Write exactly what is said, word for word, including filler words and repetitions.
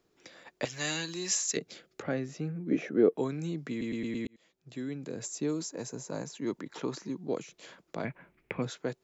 Analysts said pricing, which will only be during the sales exercise, will be closely watched by prospective